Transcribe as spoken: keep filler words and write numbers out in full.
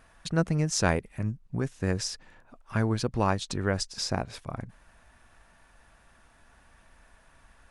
There's nothing in sight, and with this, I was obliged to rest satisfied.